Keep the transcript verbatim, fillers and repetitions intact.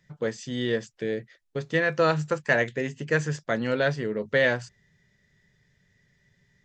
pues sí, este, pues tiene todas estas características españolas y europeas.